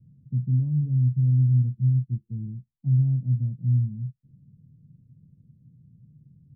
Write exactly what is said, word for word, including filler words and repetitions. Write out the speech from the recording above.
It's a long-running television documentary series about about animals.